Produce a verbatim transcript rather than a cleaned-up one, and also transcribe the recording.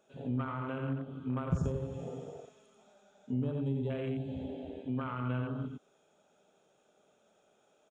maanan marché menn njaay maanan